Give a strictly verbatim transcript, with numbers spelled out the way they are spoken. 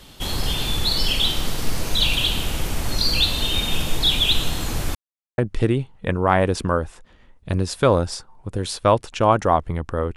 Pity and riotous mirth, and as Phyllis, with her svelte jaw-dropping approach,